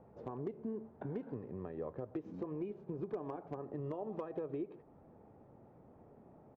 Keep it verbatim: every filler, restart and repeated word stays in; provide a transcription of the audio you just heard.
Das war mitten, mitten in Mallorca. Bis zum nächsten Supermarkt war ein enorm weiter Weg.